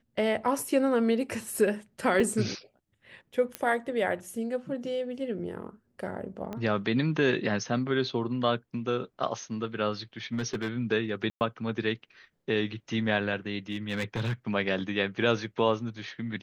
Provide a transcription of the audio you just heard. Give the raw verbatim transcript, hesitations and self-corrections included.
E, Asya'nın Amerika'sı tarzın. Çok farklı bir yerde. Singapur diyebilirim ya galiba. Ya benim de yani sen böyle sorduğunda aklımda aslında birazcık düşünme sebebim de ya benim aklıma direkt e, gittiğim yerlerde yediğim yemekler aklıma geldi. Yani birazcık boğazında düşkün bir